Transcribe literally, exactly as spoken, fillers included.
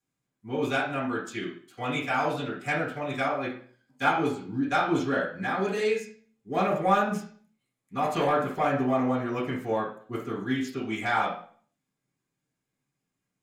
what was that number to? twenty thousand or ten or twenty thousand? Like that was that was rare. Nowadays, one of ones, not so hard to find the one of one you're looking for with the reach that we have.